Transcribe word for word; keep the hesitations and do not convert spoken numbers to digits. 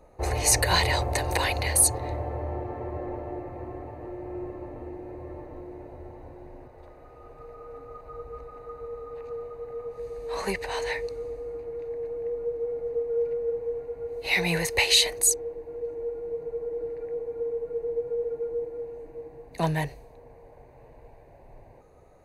Please, God, help them find us. Holy Father, hear me with patience. Amen.